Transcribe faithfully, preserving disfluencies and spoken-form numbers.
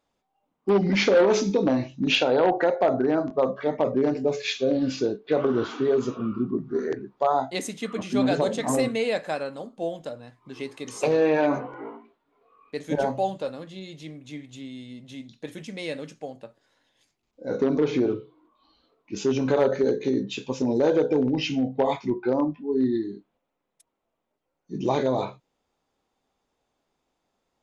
O Michael é assim também. Michael quer pra dentro, quer pra dentro da assistência, quebra a defesa com o drible dele, pá. Esse tipo de jogador tinha que ser meia, cara, não ponta, né? Do jeito que ele sabe. É. Perfil é. de ponta, não de, de, de, de, de. Perfil de meia, não de ponta. É, eu também prefiro. Que seja um cara que, que tipo assim, leve até o último quarto do campo e. e larga lá.